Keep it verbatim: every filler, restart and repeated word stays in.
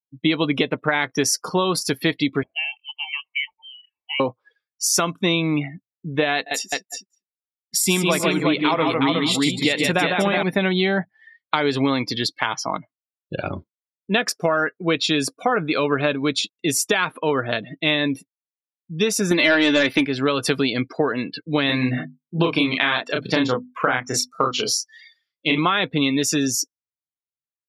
be able to get the practice close to fifty percent. So something that seemed, seemed like, like it would be out of reach, reach to get to that point that. within a year, I was willing to just pass on. Yeah. Next part, which is part of the overhead, which is staff overhead. And this is an area that I think is relatively important when looking at a potential practice purchase. In my opinion, this is